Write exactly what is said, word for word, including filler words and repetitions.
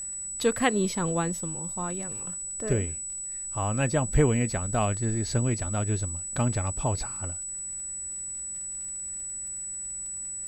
就看你想玩什么花样了。对，对，好，那这样佩文也讲到，就是申慧讲到就是什么，刚刚讲到泡茶了。